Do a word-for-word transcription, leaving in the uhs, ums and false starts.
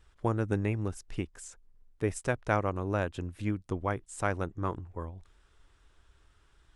one of the nameless peaks, they stepped out on a ledge and viewed the white, silent mountain world.